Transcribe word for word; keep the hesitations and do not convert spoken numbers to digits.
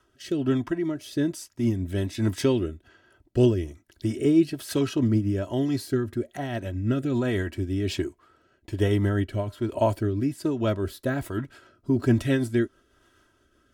children pretty much since the invention of children. Bullying. The age of social media only served to add another layer to the issue. Today, Mary talks with author Lisa Weber Stafford, who contends there